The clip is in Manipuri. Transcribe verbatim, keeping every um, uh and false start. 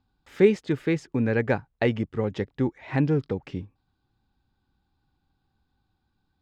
ꯐꯦꯁ ꯇꯨ ꯐꯦꯁ ꯎꯟꯅꯔꯒ ꯑꯩꯒꯤ ꯄ꯭ꯔꯣꯖꯦꯛꯇꯨ ꯍꯦꯟꯗꯜ ꯇꯧꯈꯤ꯫